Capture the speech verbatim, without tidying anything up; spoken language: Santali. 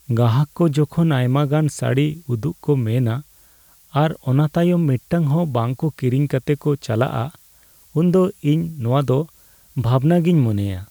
ᱜᱟᱦᱟᱠ ᱠᱚ ᱡᱚᱠᱷᱚᱱ ᱟᱭᱢᱟᱜᱟᱱ ᱥᱟᱲᱤ ᱩᱫᱩᱜ ᱠᱚ ᱢᱮᱱᱼᱟ ᱟᱨ ᱚᱱᱟ ᱛᱟᱭᱚᱢ ᱢᱤᱫᱴᱟᱝ ᱦᱚᱸ ᱵᱟᱝ ᱠᱚ ᱠᱤᱨᱤᱧ ᱠᱟᱛᱮ ᱠᱚ ᱪᱟᱞᱟᱜᱼᱟ ᱩᱱᱫᱚ ᱤᱧ ᱱᱚᱶᱟ ᱫᱚ ᱵᱷᱟᱵᱽᱱᱟᱜᱮᱧ ᱢᱚᱱᱮᱭᱟ ᱾